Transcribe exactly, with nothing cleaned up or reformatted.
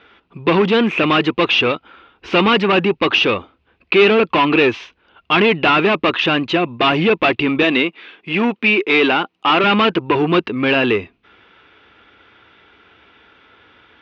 बहुजन समाज पक्ष, समाजवादी पक्ष, केरळ काँग्रेस आणि डाव्या पक्षांच्या बाह्य पाठिंब्याने यू पी एला आरामात बहुमत मिळाले.